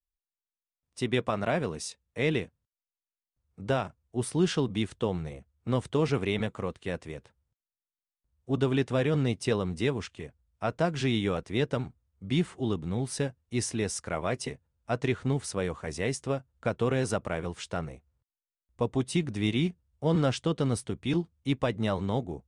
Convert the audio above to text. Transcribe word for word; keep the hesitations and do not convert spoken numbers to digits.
«Тебе понравилось, Элли?» «Да», — услышал Биф томный, но в то же время кроткий ответ. Удовлетворенный телом девушки, а также ее ответом, Биф улыбнулся и слез с кровати, отряхнув свое хозяйство, которое заправил в штаны. По пути к двери он на что-то наступил и поднял ногу,